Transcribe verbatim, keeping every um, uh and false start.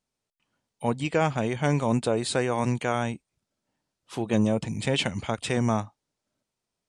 我依家喺香港仔西安街，附近有停車場泊車嗎